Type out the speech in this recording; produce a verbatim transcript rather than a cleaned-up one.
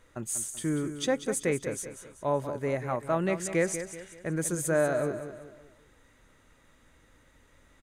to check the status of their health. Our next guest, and this is uh,